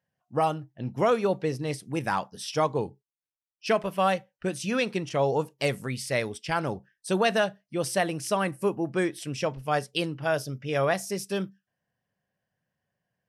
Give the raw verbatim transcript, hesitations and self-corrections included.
run, and grow your business without the struggle. Shopify puts you in control of every sales channel. So whether you're selling signed football boots from Shopify's in-person P O S system